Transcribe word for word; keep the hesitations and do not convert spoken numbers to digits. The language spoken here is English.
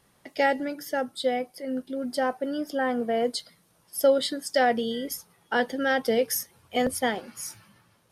Academic subjects include Japanese language, social studies, arithmetic, and science.